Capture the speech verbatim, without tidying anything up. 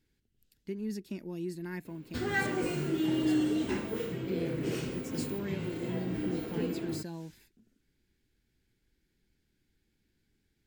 Didn't use a cam. Well, I used an iPhone camera. And it's the story of a woman who finds herself